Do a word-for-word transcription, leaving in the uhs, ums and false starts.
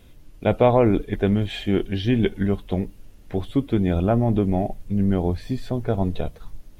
La parole est à Monsieur Gilles Lurton, pour soutenir l'amendement numéro six cent quarante-quatre.